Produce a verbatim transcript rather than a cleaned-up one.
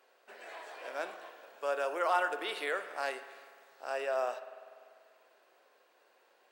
Amen. But uh, we're honored to be here. I, I, uh,